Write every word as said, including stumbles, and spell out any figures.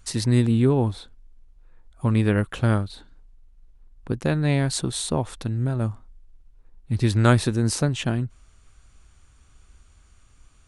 'Tis nearly yours, only there are clouds, but then they are so soft and mellow. It is nicer than sunshine.